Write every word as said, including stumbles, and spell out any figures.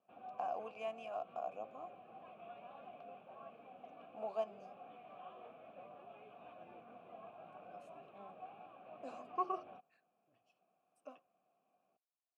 أقول يعني أقربها. مغني. مصري. إمم. صح.